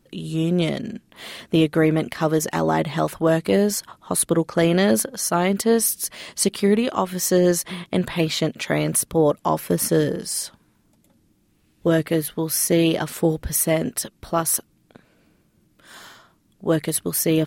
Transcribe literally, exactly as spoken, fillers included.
Union. The agreement covers allied health workers, hospital cleaners, scientists, security officers, and patient transport officers. Workers will see a four percent plus Workers will see a